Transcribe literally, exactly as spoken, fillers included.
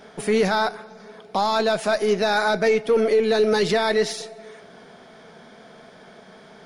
فيها قال: فإذا أبيتم إلا المجالس